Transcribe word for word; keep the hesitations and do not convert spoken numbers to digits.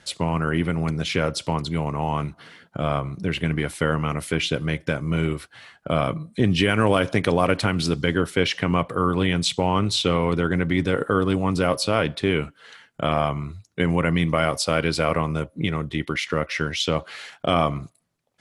spawn, or even when the shad spawn's going on, um, there's going to be a fair amount of fish that make that move. Um, in general, I think a lot of times the bigger fish come up early in spawn, so they're going to be the early ones outside too. Um, and what I mean by outside is out on the, you know, deeper structure. So, um,